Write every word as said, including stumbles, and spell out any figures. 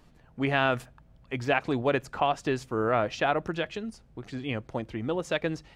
We have exactly what its cost is for uh, shadow projections, which is you know zero point three milliseconds,